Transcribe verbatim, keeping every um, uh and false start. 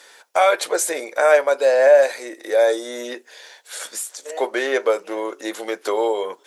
Ah, tipo assim, ah, é uma D R, e aí f- ficou bêbado e vomitou.